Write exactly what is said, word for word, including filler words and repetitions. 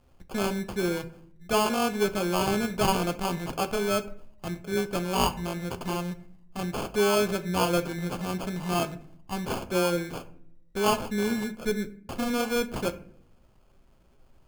come to Donald with a line of dawn upon his upper lip, and truth and laughing on his tongue, and stores of knowledge in his handsome head, and stories. Bless me, you couldn't turn of it to